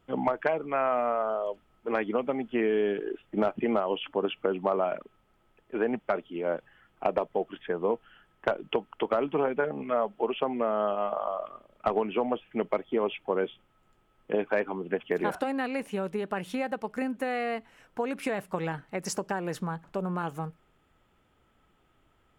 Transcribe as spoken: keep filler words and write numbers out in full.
μακάρι να, να γινόταν και στην Αθήνα όσες φορές παίζουμε, αλλά δεν υπάρχει ανταπόκριση εδώ. Το, το καλύτερο θα ήταν να μπορούσαμε να αγωνιζόμαστε στην επαρχία όσες φορές ε, θα είχαμε την ευκαιρία. Αυτό είναι αλήθεια, ότι η επαρχία ανταποκρίνεται πολύ πιο εύκολα έτσι, στο κάλεσμα των ομάδων.